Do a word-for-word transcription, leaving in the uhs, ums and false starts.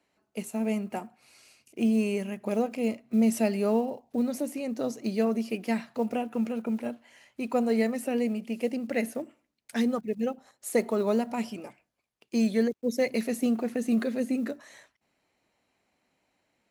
esa venta. Y recuerdo que me salió unos asientos y yo dije: "Ya, comprar, comprar, comprar". Y cuando ya me sale mi ticket impreso, ay no, primero se colgó la página y yo le puse F cinco, F cinco, F cinco.